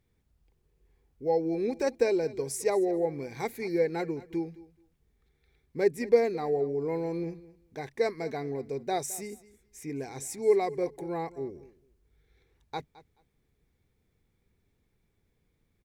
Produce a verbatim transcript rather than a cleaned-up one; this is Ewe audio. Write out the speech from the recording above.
Wɔ wò ŋutete le dɔ sia wɔwɔ me hafi ɣe naɖo to. Medi be nàwɔ wò lɔlɔ̃nu, gake mègaŋlɔ dɔdeasi si le asiwò la be kura o.